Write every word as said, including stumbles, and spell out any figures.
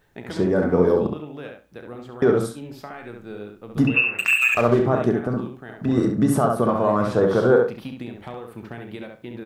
Arabayı park ettim. Bir, bir saat sonra falan aşağı yukarı